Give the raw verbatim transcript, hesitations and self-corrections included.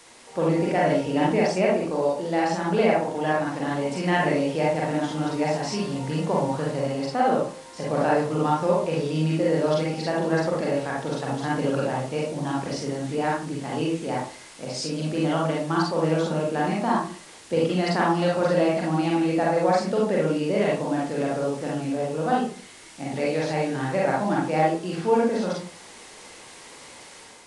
Política del gigante asiático. La Asamblea Popular Nacional de China reelegía hace apenas unos días a Xi Jinping como jefe del Estado. Se corta de un plumazo el límite de dos legislaturas porque de facto estamos ante lo que parece una presidencia vitalicia. ¿Es Xi Jinping el hombre más poderoso del planeta? Pekín está muy lejos de la hegemonía militar de Washington, pero lidera el comercio y la producción a nivel global. Entre ellos hay una guerra comercial y fuertes